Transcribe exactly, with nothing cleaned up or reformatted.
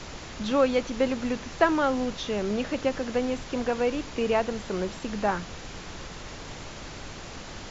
Джой, я тебя люблю, ты самая лучшая, мне хотя когда не с кем говорить, ты рядом со мной всегда.